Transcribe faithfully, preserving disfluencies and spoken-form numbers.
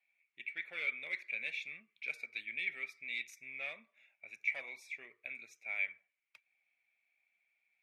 It required no explanation, just that the universe needs none as it travels through endless time.